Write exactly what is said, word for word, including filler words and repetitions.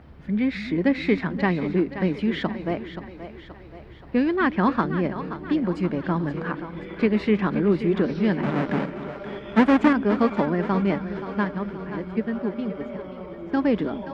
百分之十的市场占有率位居首位。由于辣条行业并不具备高门槛，这个市场的入局者越来越多。而在价格和口味方面，辣条品牌的区分度并不强，消费者